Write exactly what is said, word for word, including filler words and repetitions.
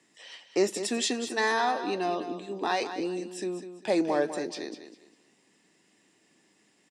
Institutions now, you know, you might need to pay more attention.